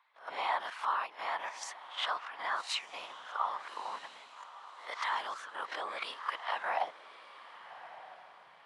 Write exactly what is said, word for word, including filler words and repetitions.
A man of fine manners shall pronounce your name with all the ornament, the titles of nobility could ever have.